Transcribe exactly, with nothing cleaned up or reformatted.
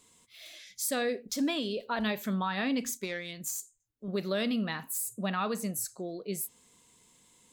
So to me, I know from my own experience with learning maths when I was in school is